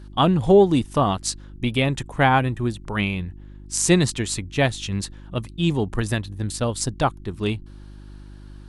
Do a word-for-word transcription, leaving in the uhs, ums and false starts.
Unholy thoughts began to crowd into his brain. Sinister suggestions of evil presented themselves seductively.